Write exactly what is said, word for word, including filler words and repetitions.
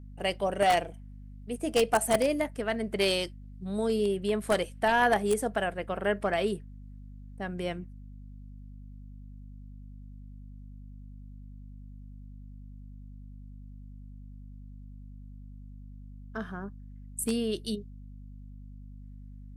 recorrer. Viste que hay pasarelas que van entre muy bien forestadas y eso para recorrer por ahí también. Ajá. Sí, y